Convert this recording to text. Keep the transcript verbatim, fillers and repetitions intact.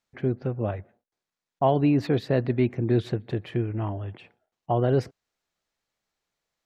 truth of life. All these are said to be conducive to true knowledge. All that is